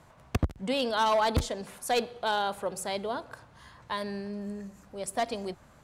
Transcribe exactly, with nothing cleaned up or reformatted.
doing our addition side, uh, from side work, and we are starting with